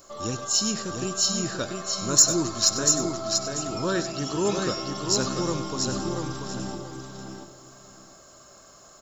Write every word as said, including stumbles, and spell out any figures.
Я тихо-притихо на службе стою, бывает негромко, за хором по